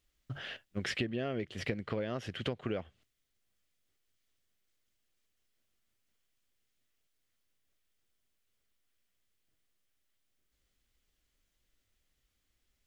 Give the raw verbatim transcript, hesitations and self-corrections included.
Donc ce qui est bien avec les scans coréens, c'est tout en couleur.